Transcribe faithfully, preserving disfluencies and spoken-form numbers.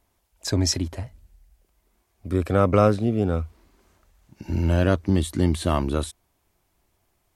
Co myslíte? Pěkná bláznivina. Nerad myslím sám zas.